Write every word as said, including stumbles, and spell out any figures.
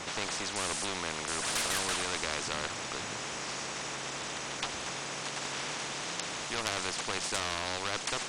He thinks he's one of the Blue Men group. I don't know where the other guys are, but you'll have this place all wrapped up